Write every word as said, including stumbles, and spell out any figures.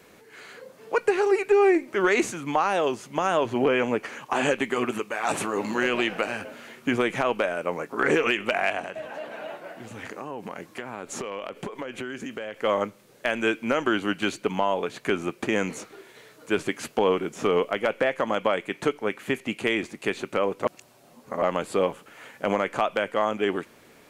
What the hell are you doing? The race is miles, miles away. I'm like, I had to go to the bathroom really bad. He's like, how bad? I'm like, really bad. He's like, oh my God. So I put my jersey back on, and the numbers were just demolished because the pins just exploded. So I got back on my bike. It took like fifty Ks to catch the peloton by myself. And when I caught back on, they were